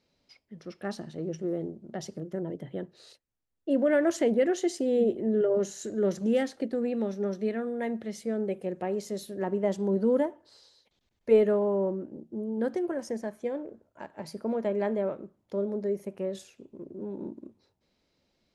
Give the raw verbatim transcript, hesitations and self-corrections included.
en sus casas. Ellos viven básicamente en una habitación. Y bueno, no sé, yo no sé si los, los guías que tuvimos nos dieron una impresión de que el país es, la vida es muy dura, pero no tengo la sensación, a- así como Tailandia, todo el mundo dice que es mm,